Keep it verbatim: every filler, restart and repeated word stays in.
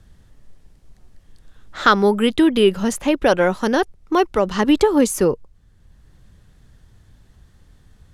সামগ্ৰীটোৰ দীৰ্ঘস্থায়ী প্ৰদৰ্শনত মই প্ৰভাৱিত হৈছোঁ।